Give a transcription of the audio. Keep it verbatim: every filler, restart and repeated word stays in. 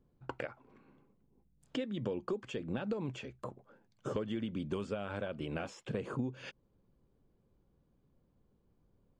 Keby bol kopček na domčeku, chodili by do záhrady na strechu